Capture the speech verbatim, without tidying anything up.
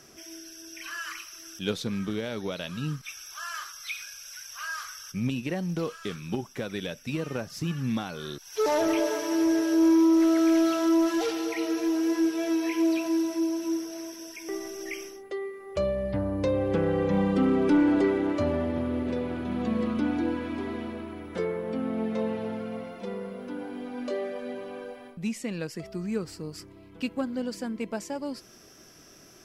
Los Mbua guaraní migrando en busca de la tierra sin mal. Dicen los estudiosos que cuando los antepasados